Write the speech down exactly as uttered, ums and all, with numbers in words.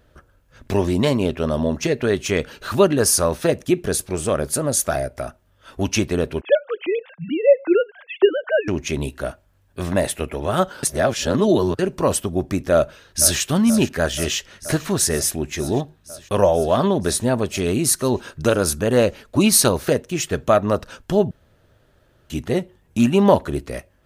Провинението на момчето е, че хвърля салфетки през прозореца на стаята. Учителят очаква, че директорът ще накаже ученика. Вместо това, слявшан Уолтер просто го пита: защо не ми кажеш какво се е случило? Роуан обяснява, че е искал да разбере кои салфетки ще паднат по-б***ките или мокрите.